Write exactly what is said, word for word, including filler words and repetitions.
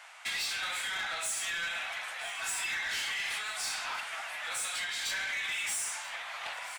Ich bin dafür, dass wir, dass hier gespielt wird, dass natürlich Champions League